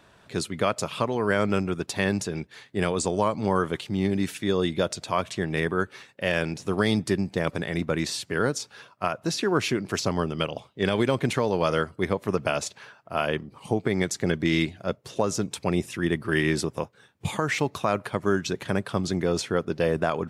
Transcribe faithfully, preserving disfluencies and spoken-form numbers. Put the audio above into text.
because we got to huddle around under the tent, and, you know, it was a lot more of a community feel. You got to talk to your neighbor, and the rain didn't dampen anybody's spirits. Uh, this year we're shooting for somewhere in the middle. You know, we don't control the weather. We hope for the best. I'm hoping it's going to be a pleasant twenty-three degrees with a partial cloud coverage that kind of comes and goes throughout the day. That would